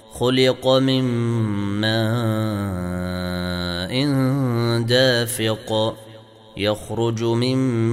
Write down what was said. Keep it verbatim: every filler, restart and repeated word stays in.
خلق من ماء دافق يخرج من